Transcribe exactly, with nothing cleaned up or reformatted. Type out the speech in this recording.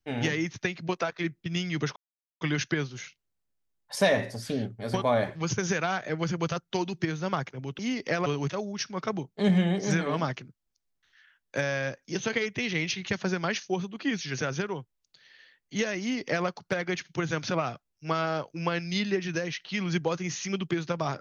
Hum. E aí você tem que botar aquele pininho pra escolher os pesos. Certo, sim. Eu sei qual é. Você zerar é você botar todo o peso da máquina. Botou, e ela até o último acabou. Uhum, você uhum. zerou a máquina. É, e só que aí tem gente que quer fazer mais força do que isso, já zerou. E aí ela pega, tipo, por exemplo, sei lá, uma, uma anilha de dez quilos e bota em cima do peso da barra,